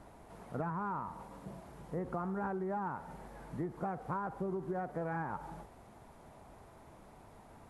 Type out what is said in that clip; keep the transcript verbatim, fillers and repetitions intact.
रहा, एक कमरा लिया जिसका सात सौ रुपया किराया,